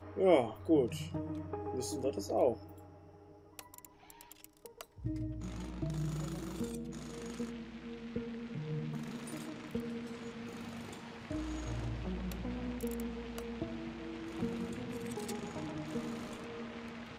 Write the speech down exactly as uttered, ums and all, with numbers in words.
Ja, gut. Wissen wir das auch.